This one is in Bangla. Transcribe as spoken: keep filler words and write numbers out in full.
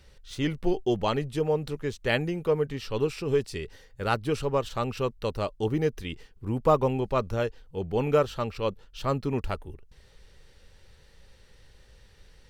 শিল্প ও বাণিজ্য মন্ত্রকের স্ট্যান্ডিং কমিটির সদস্য হয়েছে রাজ্যসভার সাংসদ তথা অভিনেত্রী রূপা গঙ্গোপাধ্যায় ও বনগাঁর সাংসদ শান্তনু ঠাকুর।